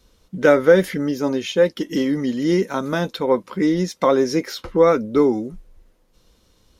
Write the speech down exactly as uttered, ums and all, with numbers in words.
Davey fut mis en échec et humilié à maintes reprises par les exploits d'Howe.